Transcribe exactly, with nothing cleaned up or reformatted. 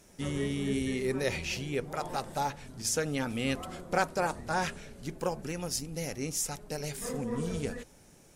de energia, para tratar de saneamento, para tratar de problemas inerentes à telefonia.